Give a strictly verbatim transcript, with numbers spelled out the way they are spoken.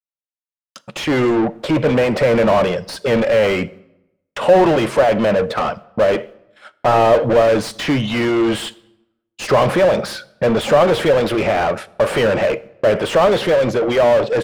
to keep and maintain an audience in a totally fragmented time, right, uh, was to use strong feelings. And the strongest feelings we have are fear and hate, right? The strongest feelings that we all as